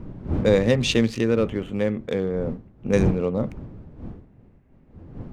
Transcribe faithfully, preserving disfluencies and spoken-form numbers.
Eee, hem şemsiyeler atıyorsun hem, eee, ne denir ona?